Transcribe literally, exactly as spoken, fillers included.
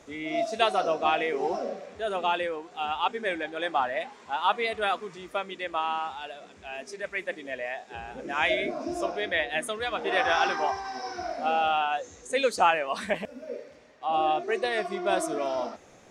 ဒီချစ်တာစာတော်ကားလေးကိုချစ်တာကားလေးကိုအားပေးမယ်လို့လည်းမျှော်လင့်ပါတယ်အားပေးရတဲ့အတွက်အခုဒီ fan meeting မှာချစ်တဲ့ပရိသတ်တွေနဲ့လည်းအများကြီးဆုံတွေ့မယ်ဆုံတွေ့ရမှာဖြစ်တဲ့အတွက်အဲ့လိုပေါ့အာစိတ်လှုပ်ရှားတယ်ပေါ့အာပရိသတ်ရဲ့ feedback ဆိုတော့